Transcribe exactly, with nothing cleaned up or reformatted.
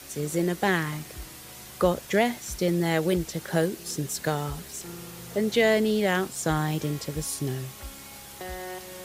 boxes in a bag, got dressed in their winter coats and scarves, and journeyed outside into the snow.